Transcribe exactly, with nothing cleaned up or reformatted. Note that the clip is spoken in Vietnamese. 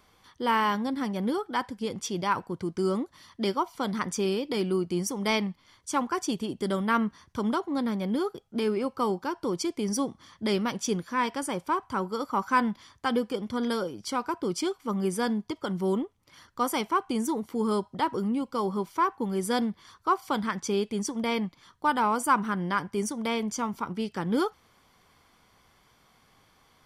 là Ngân hàng Nhà nước đã thực hiện chỉ đạo của Thủ tướng để góp phần hạn chế đẩy lùi tín dụng đen. Trong các chỉ thị từ đầu năm, Thống đốc Ngân hàng Nhà nước đều yêu cầu các tổ chức tín dụng đẩy mạnh triển khai các giải pháp tháo gỡ khó khăn, tạo điều kiện thuận lợi cho các tổ chức và người dân tiếp cận vốn. Có giải pháp tín dụng phù hợp đáp ứng nhu cầu hợp pháp của người dân, góp phần hạn chế tín dụng đen, qua đó giảm hẳn nạn tín dụng đen trong phạm vi cả nước.